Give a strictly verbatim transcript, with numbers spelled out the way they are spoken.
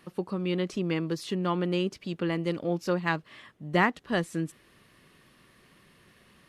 for community members to nominate people and then also have that person's